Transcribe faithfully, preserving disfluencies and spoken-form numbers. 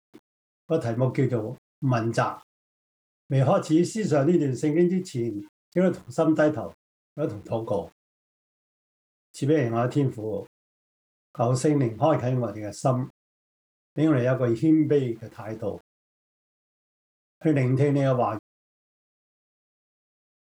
個題目叫做問責。未開始思想呢段聖經之前，應該同心低頭，應該同禱告。賜俾我嘅天父，求聖靈開啟我哋嘅心，俾我哋有一個謙卑嘅態度，去聆聽你嘅話語。